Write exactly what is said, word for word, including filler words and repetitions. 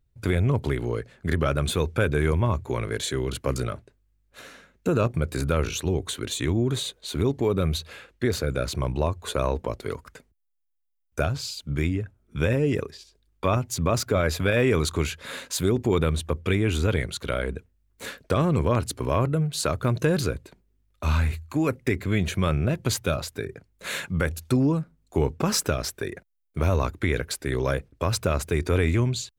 Vien noplīvoja, gribēdams vēl pēdējo mākoni virs jūras padzināt. Tad apmetis dažus lokus virs jūras, svilpodams, piesēdās man blakus elpu atvilkt. Tas bija vējelis, pats baskājs vējelis, kurš svilpodams pa priežu zariem skraida. Tā nu vārds pa vārdam sākām tērzēt. Ai, ko tik viņš man nepastāstīja, bet to, ko pastāstīja, vēlāk pierakstīju, lai pastāstītu arī jums.